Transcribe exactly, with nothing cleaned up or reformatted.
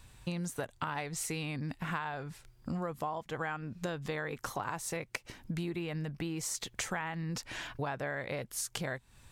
Games that I've seen have revolved around the very classic Beauty and the Beast trend, whether it's character